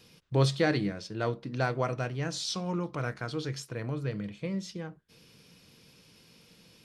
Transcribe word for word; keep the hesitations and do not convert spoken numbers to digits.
¿Vos qué harías? ¿La, uti- la guardarías solo para casos extremos de emergencia?